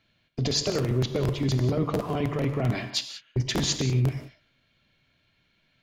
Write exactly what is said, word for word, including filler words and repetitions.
The distillery was built using local high-grade granite with two steam